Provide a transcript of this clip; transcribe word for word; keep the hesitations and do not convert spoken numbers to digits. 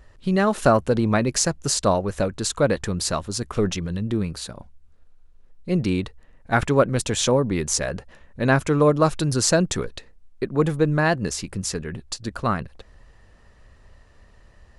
He now felt that he might accept the stall without discredit to himself as a clergyman in doing so. Indeed, after what Mister Sorby had said, and after Lord Lufton's assent to it, it would have been madness, he considered, to decline it.